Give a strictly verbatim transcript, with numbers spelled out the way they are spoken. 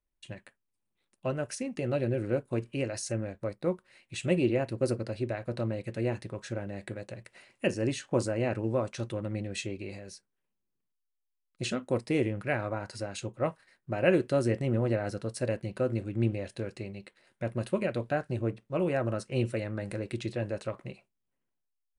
Annak szintén nagyon örülök, hogy éles szeműek vagytok, és megírjátok azokat a hibákat, amelyeket a játékok során elkövetek, ezzel is hozzájárulva a csatorna minőségéhez. És akkor térjünk rá a változásokra, bár előtte azért némi magyarázatot szeretnék adni, hogy mi miért történik, mert majd fogjátok látni, hogy valójában az én fejemben kell egy kicsit rendet rakni.